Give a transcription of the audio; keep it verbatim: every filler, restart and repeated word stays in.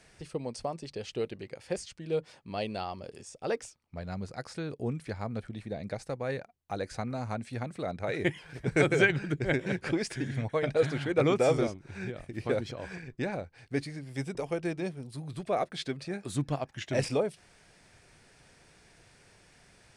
fünfundzwanzig der Störtebeker Festspiele. Mein Name ist Alex. Mein Name ist Axel und wir haben natürlich wieder einen Gast dabei, Alexander Hanfi Hanfland. Hi. Sehr gut. Grüß dich, moin, hast du schön, dass Hallo du da zusammen. bist. Ja, freut ja. mich auch. Ja, wir sind auch heute ne, super abgestimmt hier. Super abgestimmt. Es läuft.